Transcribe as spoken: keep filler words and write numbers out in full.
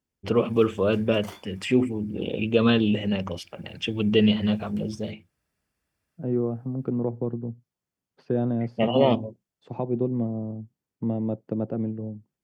تروح بالفؤاد بقى ت- تشوف الجمال اللي هناك اصلا، يعني تشوف الدنيا هناك عامله ازاي. ايوه احنا ممكن نروح برضو، بس يعني يعني الصراحة انا صحابي دول ما ما ما ت- ما تأمن لهم.